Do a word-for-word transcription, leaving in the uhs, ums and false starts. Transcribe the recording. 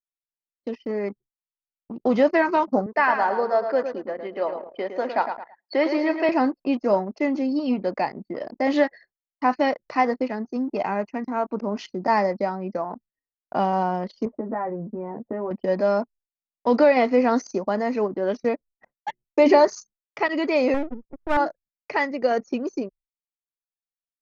就是我觉得非常非常宏大吧，落到个体的这种角色上，所以其实非常一种政治抑郁的感觉。但是它非拍得非常经典，而穿插了不同时代的这样一种，呃，叙事在里面。所以我觉得我个人也非常喜欢，但是我觉得是非常喜看这个电影看这个情形